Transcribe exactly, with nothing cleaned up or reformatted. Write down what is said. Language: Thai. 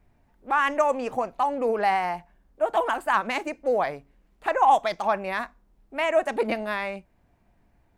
บ้านโดมีคนต้องดูแลโดต้องรักษาแม่ที่ป่วยถ้าโดออกไปตอนเนี้ยแม่โดจะเป็นยังไง